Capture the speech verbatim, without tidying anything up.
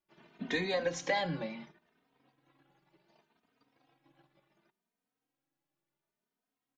Do you understand me?